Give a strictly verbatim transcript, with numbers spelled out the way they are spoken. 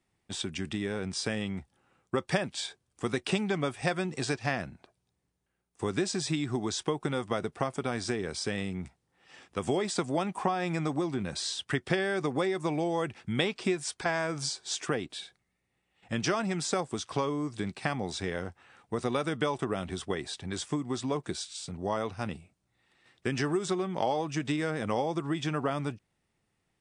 of Judea, and saying, Repent, for the kingdom of heaven is at hand. For this is he who was spoken of by the prophet Isaiah, saying, The voice of one crying in the wilderness, Prepare the way of the Lord, make his paths straight. And John himself was clothed in camel's hair, with a leather belt around his waist, and his food was locusts and wild honey. Then Jerusalem, all Judea, and all the region around the